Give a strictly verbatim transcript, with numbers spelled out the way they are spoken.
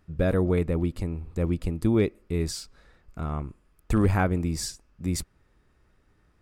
better way that we can that we can do it is um, through having these these